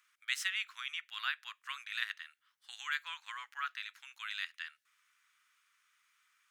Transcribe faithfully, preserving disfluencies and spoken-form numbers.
বেচেৰি ঘৈণী পলাই পত্ৰং দিলেহেঁতেন, শহুৰেকৰ ঘৰৰ পৰা টেলিফোন কৰিলেহেঁতেন।